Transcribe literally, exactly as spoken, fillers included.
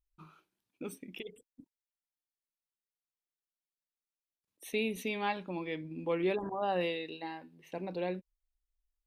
No sé qué. Sí, sí, mal, como que volvió la moda de, la, de ser natural.